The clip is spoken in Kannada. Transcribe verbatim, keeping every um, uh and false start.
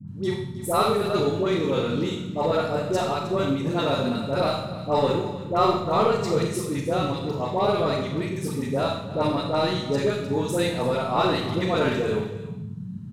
ಸಾವಿರದ ಒಂಬೈನೂರರಲ್ಲಿ ಅವರ ಅಜ್ಜ ಅಕ್ಬರ್ ನಿಧನರಾದ ನಂತರ, ಅವರು ತಾವು ಕಾಳಜಿ ವಹಿಸುತ್ತಿದ್ದ ಮತ್ತು ಅಪಾರವಾಗಿ ಪ್ರೀತಿಸುತ್ತಿದ್ದ ತಮ್ಮ ತಾಯಿ ಜಗತ್ ಗೋಸೈನ್ ಅವರ ಆರೈಕೆಗೆ ಮರಳಿದರು.